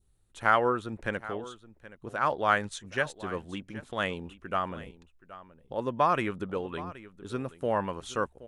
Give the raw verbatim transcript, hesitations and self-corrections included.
towers and pinnacles, with outlines suggestive of leaping flames predominate, while the body of the building is in the form of a circle.